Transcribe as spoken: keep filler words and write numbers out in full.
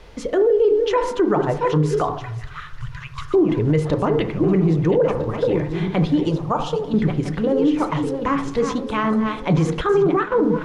has only just arrived from Scotland. I told him Mister Bundercombe and his daughter were here, and he is rushing into his clothes as fast as he can, and is coming round